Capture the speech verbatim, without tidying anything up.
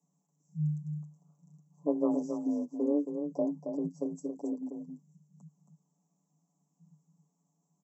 Образование тридцать четыре.